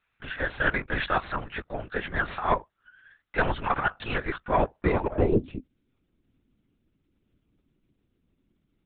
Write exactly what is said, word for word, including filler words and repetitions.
que recebem prestação de contas mensal. Temos uma vaquinha virtual permanente.